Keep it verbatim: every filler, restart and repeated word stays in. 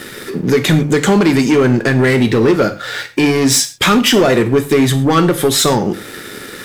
the com- the comedy that you and, and Randy deliver is punctuated with these wonderful songs.